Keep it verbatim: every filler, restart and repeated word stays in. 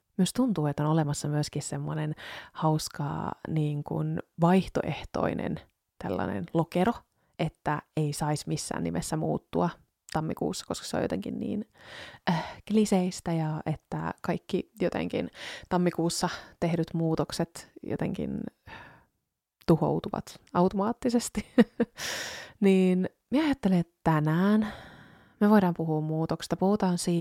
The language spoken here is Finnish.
Myös tuntuu, että on olemassa myöskin semmoinen hauska niin kuin vaihtoehtoinen tällainen lokero, että ei saisi missään nimessä muuttua tammikuussa, koska se on jotenkin niin äh, kliseistä ja että kaikki jotenkin tammikuussa tehdyt muutokset jotenkin tuhoutuvat automaattisesti. Niin minä ajattelen, että tänään me voidaan puhua muutoksesta. Puhutaan siitä,